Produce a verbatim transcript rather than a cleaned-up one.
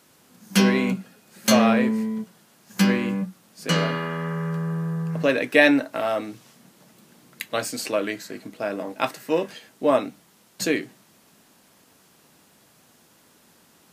three, five, three, zero. I'll play that again, um, nice and slowly, so you can play along. After four, one, two.